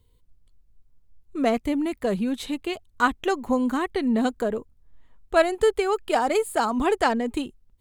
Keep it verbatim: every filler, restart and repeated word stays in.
મેં તેમને કહ્યું છે કે આટલો ઘોંઘાટ ન કરો, પરંતુ તેઓ ક્યારેય સાંભળતા નથી.